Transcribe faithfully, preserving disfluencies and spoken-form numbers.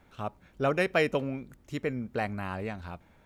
ครับแล้วได้ไปตรงที่เป็นแปลงนาหรือยังครับ